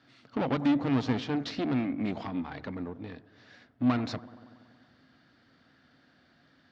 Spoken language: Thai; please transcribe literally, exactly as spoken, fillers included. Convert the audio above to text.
เขาบอกว่า deep conversation ที่มันมีความหมายกับมนุษย์เนี่ยมัน